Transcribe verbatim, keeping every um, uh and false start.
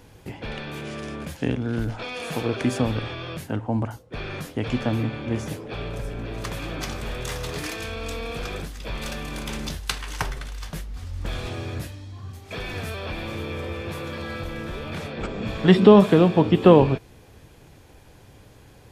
el sobrepiso de, de alfombra, y aquí también de este. Listo, quedó un poquito